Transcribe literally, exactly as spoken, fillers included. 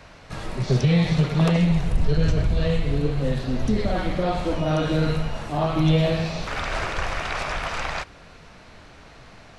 Mister James McLean, Jimmy McLean, who is the Chief Agricultural Manager, R B S.